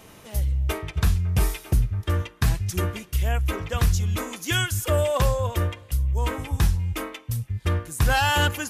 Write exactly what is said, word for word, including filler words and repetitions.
Got to be careful, don't you lose your soul. Whoa. 'Cause life is